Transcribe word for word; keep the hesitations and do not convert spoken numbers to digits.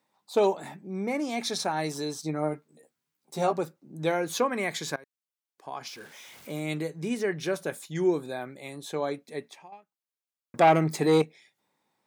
So many exercises, you know, to help with, there are so many exercises posture, and these are just a few of them, and so I, I talked about them today.